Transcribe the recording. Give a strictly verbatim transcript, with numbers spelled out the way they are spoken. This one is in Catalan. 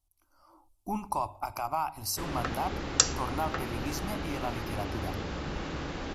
Un cop acabà el seu mandat tornà al periodisme i a la literatura.